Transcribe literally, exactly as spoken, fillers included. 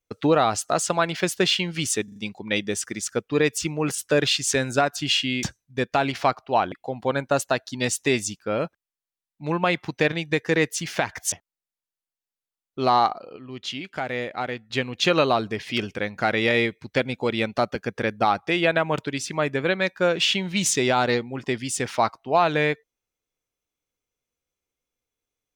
Tura asta se manifestă și în vise, din cum ne-ai descris, că tu reții mult stări și senzații și detalii factuale. Componenta asta kinestezică, mult mai puternic decât reții facts. La Luci, care are genul celălalt de filtre, în care ea e puternic orientată către date, ea ne-a mărturisit mai devreme că și în vise ea are multe vise factuale.